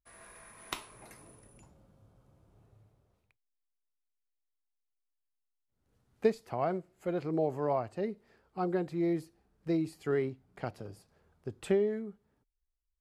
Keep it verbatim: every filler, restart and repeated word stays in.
This time, for a little more variety, I'm going to use these three cutters. The two,